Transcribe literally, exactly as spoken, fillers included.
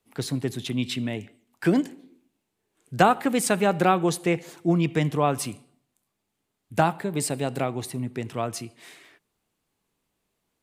că sunteți ucenicii mei. Când? Dacă veți avea dragoste unii pentru alții. Dacă veți avea dragoste unii pentru alții.